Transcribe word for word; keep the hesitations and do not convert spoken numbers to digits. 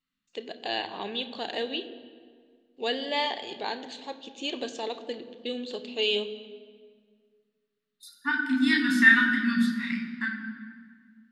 تبقى عميقة قوي، ولا يبقى عندك صحاب كتير بس علاقتك بيهم سطحية؟ صحاب كتير بس علاقتي بيهم سطحية.